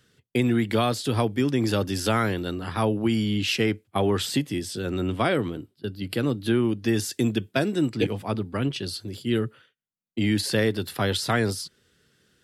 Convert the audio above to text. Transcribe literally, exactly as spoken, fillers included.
in regards to how buildings are designed and how we shape our cities and environment, that you cannot do this independently of other branches. And here you say that fire science